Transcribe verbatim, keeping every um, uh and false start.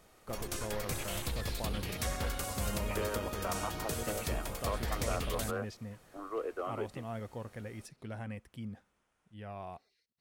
katukourasta ja aika paljonkin. Niin arvostan aika korkealle itse kyllä hänetkin. Ja